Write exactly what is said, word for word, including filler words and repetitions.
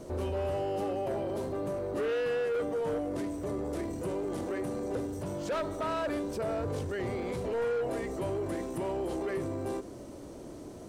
the Lord. Well, glory, glory, glory. Somebody touch me. Glory, glory, glory.